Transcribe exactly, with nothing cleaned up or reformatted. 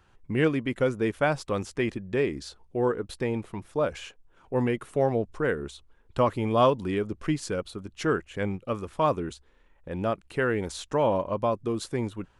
merely because they fast on stated days, or abstain from flesh, or make formal prayers, talking loudly of the precepts of the church and of the fathers, and not caring a straw about those things which